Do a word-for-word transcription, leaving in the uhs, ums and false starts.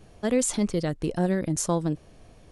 Letters hinted at the utter insolvency